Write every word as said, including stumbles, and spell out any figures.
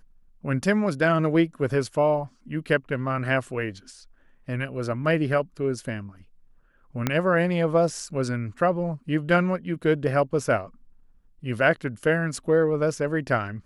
When Tim was down a week with his fall, you kept him on half wages, and it was a mighty help to his family. Whenever any of us was in trouble, you've done what you could to help us out. You've acted fair and square with us every time,